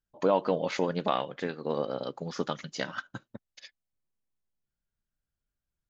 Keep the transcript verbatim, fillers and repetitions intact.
不要跟我说你把我这个公司当成家。